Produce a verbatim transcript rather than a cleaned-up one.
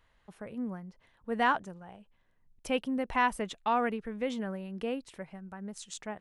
for England without delay, taking the passage already provisionally engaged for him by Mister Stretton.